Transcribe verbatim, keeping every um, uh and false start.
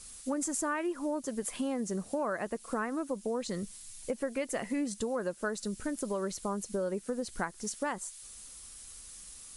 When society holds up its hands in horror at the crime of abortion, it forgets at whose door the first and principal responsibility for this practice rests.